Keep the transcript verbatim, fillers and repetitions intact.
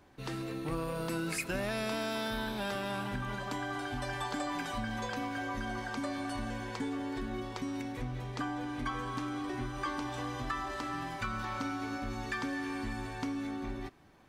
Was there